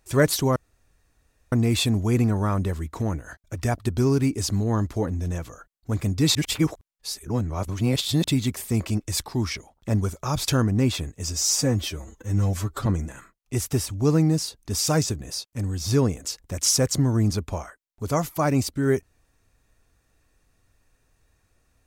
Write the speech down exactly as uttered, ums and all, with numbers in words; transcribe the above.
Threats to our nation waiting around every corner. Adaptability is more important than ever. When conditions change, strategic thinking is crucial, and with ops termination is essential in overcoming them. It's this willingness, decisiveness, and resilience that sets Marines apart. With our fighting spirit